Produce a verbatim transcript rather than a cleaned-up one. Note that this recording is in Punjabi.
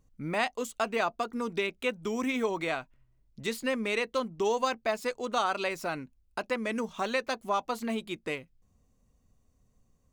ਮੈਂ ਉਸ ਅਧਿਆਪਕ ਨੂੰ ਦੇਖ ਕੇ ਦੂਰ ਹੀ ਹੋ ਗਿਆ ਜਿਸ ਨੇ ਮੇਰੇ ਤੋਂ ਦੋ ਵਾਰ ਪੈਸੇ ਉਧਾਰ ਲਏ ਸਨ ਅਤੇ ਮੈਨੂੰ ਹਾਲੇ ਤੱਕ ਵਾਪਸ ਨਹੀਂ ਕੀਤੇ।